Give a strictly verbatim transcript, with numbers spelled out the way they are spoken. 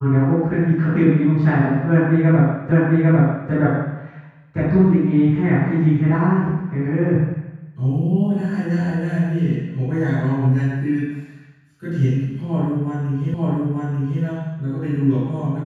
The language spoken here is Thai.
แล้วพวกเพื่อนพี่เขาตื่นอย่างนี้ผมใช่แล้วเพื่อนพี่ก็แบบเพื่อนพี่ก็แบบจะแบบกระตุ้นอย่างนี้ให้แบบให้ยิงให้ได้เออโอ้ได้ได้ได้พี่ผมก็อยากลองเหมือนกันคือก็เห็นพ่อดูบอลอย่างนี้เนาะแล้วก็ไปดูกับพ่อ